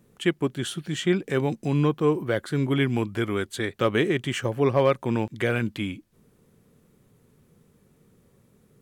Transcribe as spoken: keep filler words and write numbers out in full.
চেয়ে প্রতিশ্রুতিশীল এবং উন্নত ভ্যাকসিনগুলির মধ্যে রয়েছে, তবে এটি সফল হওয়ার কোনো গ্যারান্টি